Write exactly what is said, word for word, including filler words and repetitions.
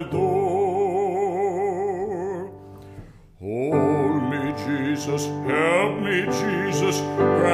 Hold me, Jesus, help me, Jesus.